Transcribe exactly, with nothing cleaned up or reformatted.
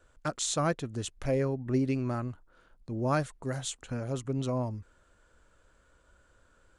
At sight of this pale, bleeding man, the wife grasped her husband's arm.